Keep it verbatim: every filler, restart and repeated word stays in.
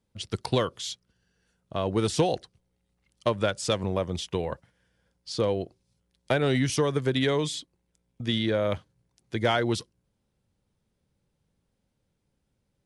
the clerks uh, with assault of that seven eleven store. So I don't know, you saw the videos. The uh, the guy was